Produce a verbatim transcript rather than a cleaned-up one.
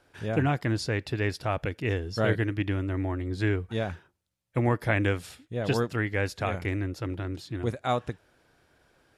Yeah. They're not going to say today's topic is. Right. They're going to be doing their morning zoo. Yeah. And we're kind of yeah, just three guys talking, yeah. and sometimes, you know. Without the